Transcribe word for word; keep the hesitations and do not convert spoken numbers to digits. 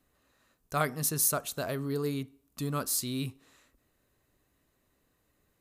Darkness is such that I really do not see